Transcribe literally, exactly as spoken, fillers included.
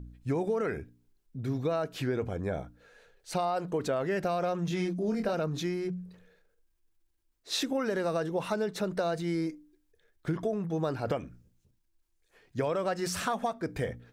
요거를 누가 기회로 봤냐? 산골짜기의 다람쥐 우리 다람쥐 시골 내려가가지고 하늘 천따지 글 공부만 하던 여러 가지 사화 끝에